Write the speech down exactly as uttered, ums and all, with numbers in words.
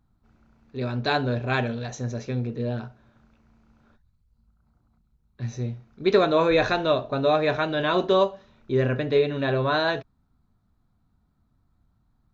levantando, es raro la sensación que te da. Sí. ¿Viste cuando vas viajando, cuando vas viajando en auto y de repente viene una lomada?